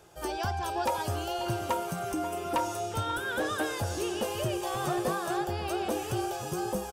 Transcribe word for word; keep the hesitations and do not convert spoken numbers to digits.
Ayo cabut lagi.